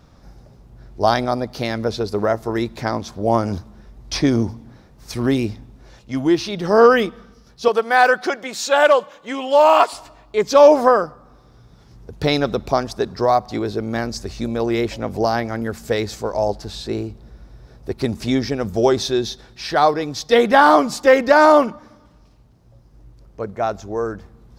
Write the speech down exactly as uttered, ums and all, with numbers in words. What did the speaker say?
Lying on the canvas as the referee counts one, two, three. You wish he'd hurry so the matter could be settled. You lost. It's over. The pain of the punch that dropped you is immense. The humiliation of lying on your face for all to see. The confusion of voices shouting, stay down, stay down. But God's word